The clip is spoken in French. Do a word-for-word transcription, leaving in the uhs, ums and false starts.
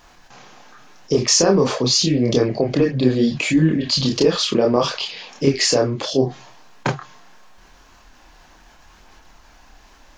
Exam offre aussi une gamme complète de véhicules utilitaires sous la marque Exam Pro.